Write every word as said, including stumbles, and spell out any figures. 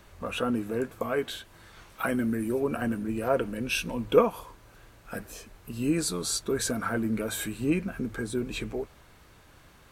wahrscheinlich weltweit eine Million, eine Milliarde Menschen. Und doch hat Jesus durch seinen Heiligen Geist für jeden eine persönliche Botschaft.